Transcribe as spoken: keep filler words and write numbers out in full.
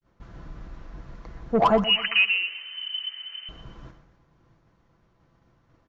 Уходи.